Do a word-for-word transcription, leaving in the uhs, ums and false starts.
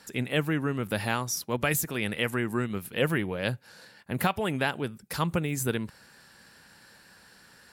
in every room of the house, well, basically in every room of everywhere, and coupling that with companies that... Imp-